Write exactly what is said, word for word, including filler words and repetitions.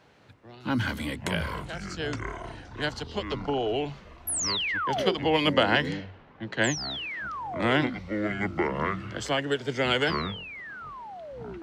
I'm having a go. You have to, you have to put the ball. You have to put the ball in the bag. Okay. All right. Put the ball in the bag. Let's like a bit to the driver.